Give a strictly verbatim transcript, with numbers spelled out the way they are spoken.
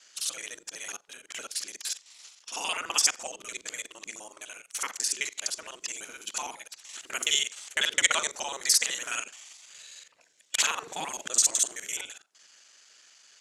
så är det inte det att du plötsligt har en massa koll och inte vet någonting om eller faktiskt lyckas med någonting överhuvudtaget. Men vi, väldigt mycket av den koll vi skriver kan vara den sak som vi vill.